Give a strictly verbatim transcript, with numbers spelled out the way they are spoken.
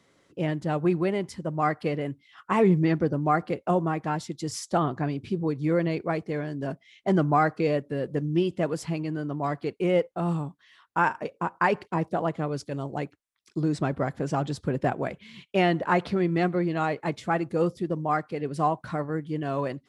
And uh, we went into the market, and I remember the market. Oh my gosh, it just stunk. I mean, people would urinate right there in the in the market. The the meat that was hanging in the market. It oh, I I I felt like I was gonna like lose my breakfast. I'll just put it that way. And I can remember, you know, I I tried to go through the market. It was all covered, you know, and